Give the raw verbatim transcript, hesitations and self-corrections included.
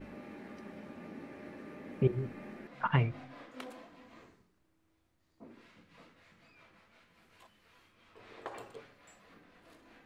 えーはい。